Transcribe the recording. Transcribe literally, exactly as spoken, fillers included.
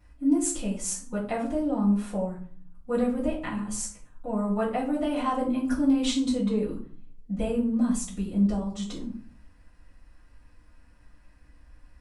In this case, whatever they long for, whatever they ask, or whatever they have an inclination to do, they must be indulged in.